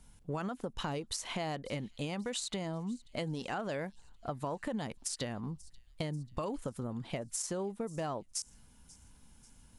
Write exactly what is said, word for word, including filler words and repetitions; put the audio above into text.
One of the pipes had an amber stem and the other a vulcanite stem, and both of them had silver belts.